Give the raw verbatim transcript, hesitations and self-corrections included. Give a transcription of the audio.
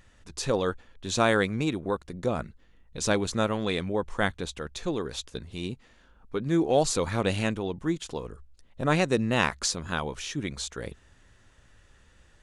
the tiller desiring me to work the gun, as I was not only a more practiced artillerist than he, but knew also how to handle a breech-loader, and I had the knack somehow of shooting straight.